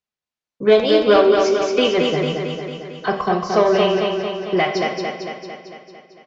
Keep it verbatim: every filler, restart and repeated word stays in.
Rennie Rose Stevenson, A Consoling Letter.